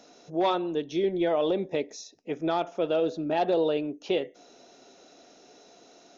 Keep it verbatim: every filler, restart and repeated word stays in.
won the Junior Olympics if not for those medaling kids.